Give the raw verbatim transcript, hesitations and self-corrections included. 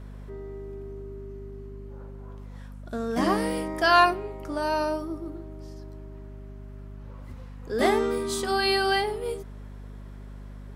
Well, I come close. Let me show you everything.